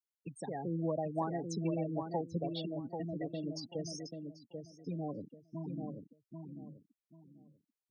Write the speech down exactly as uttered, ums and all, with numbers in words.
exactly yeah. what I want exactly it to be in the full production and, and everything. It's just, it's just, you know, you know, you know.